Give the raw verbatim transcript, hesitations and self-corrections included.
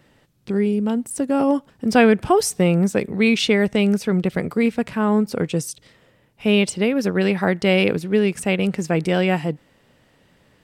three months ago. And so I would post things, like reshare things from different grief accounts, or just, hey, today was a really hard day. It was really exciting because Vidalia had